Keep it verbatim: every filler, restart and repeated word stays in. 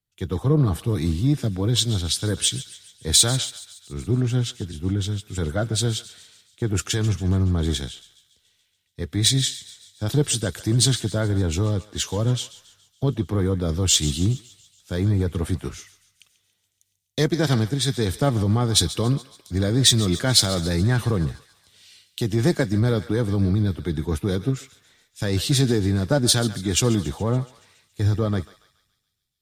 Και το χρόνο αυτό η γη θα μπορέσει να σας θρέψει, εσάς, τους δούλους σας και τις δούλες σας, τους εργάτες σας και τους ξένους που μένουν μαζί σας. Επίσης, θα θρέψει τα κτήνη σας και τα άγρια ζώα της χώρας, ό,τι προϊόντα δώσει η γη θα είναι για τροφή τους. Έπειτα θα μετρήσετε επτά εβδομάδες ετών, δηλαδή συνολικά σαράντα εννιά χρόνια. Και τη δέκατη μέρα του έβδομου μήνα του πεντηκοστού έτους θα ηχήσετε δυνατά τις άλπικες όλη τη χώρα και θα το ανα...